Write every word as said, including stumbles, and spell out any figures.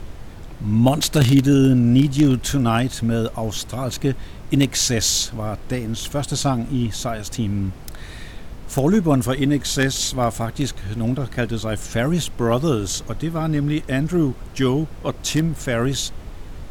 Monsterhittet Need You Tonight med australske In Excess var dagens første sang i sejrsteamen. Forløberen for In Excess var faktisk nogen, der kaldte sig Farris Brothers, og det var nemlig Andrew, Joe og Tim Farris.